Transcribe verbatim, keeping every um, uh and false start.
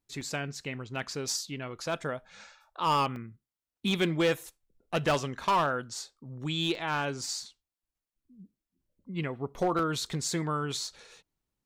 Two Cents, Gamers Nexus, you know, et cetera. Um, even with a dozen cards, we as, you know, reporters, consumers,